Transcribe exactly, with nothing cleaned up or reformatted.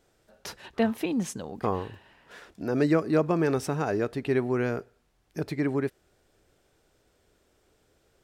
Den finns nog. Ja. Nej, men jag, jag bara menar så här. Jag tycker det vore... Jag tycker det vore